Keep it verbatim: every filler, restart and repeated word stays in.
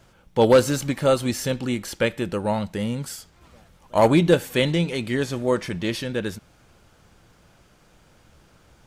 But was this because we simply expected the wrong things? Are we defending a Gears of War tradition that is